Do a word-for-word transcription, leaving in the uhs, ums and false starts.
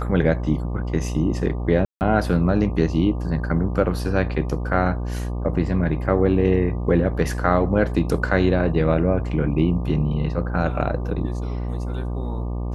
como el gatico, porque sí, se cuidan más, son más limpiecitos. En cambio, un perro, usted sabe que toca, papi, ese marica huele, huele a pescado muerto y toca ir a llevarlo a que lo limpien y eso a cada rato. Y eso me sale como